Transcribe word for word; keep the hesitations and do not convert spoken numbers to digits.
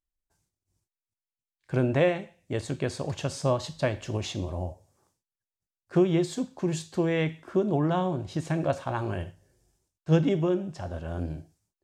그런데 예수께서 오셔서 십자가에 죽으심으로 그 예수 그리스도의 그 놀라운 희생과 사랑을 덧입은 자들은